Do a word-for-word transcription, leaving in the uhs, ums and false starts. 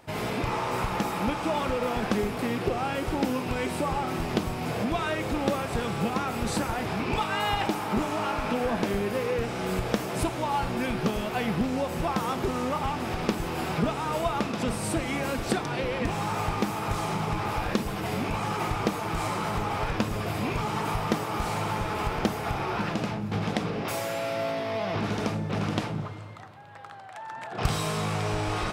เมื่อก่อนเราคิดที่ใครพูดไม่ฟังไม่กลัวจะฟังใช่ไหมระวังตัวให้ดีสักวันหนึ่งเธอไอหัวความพลังระวังจะเสียใจ